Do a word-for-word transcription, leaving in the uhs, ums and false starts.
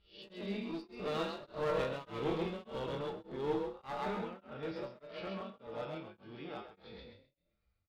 શ્રી કૃષ્ણ વિરોધીના પદનો ઉપયોગ આક્રમણ અને સંરક્ષણમાં કરવાની મંજૂરી આપે છે.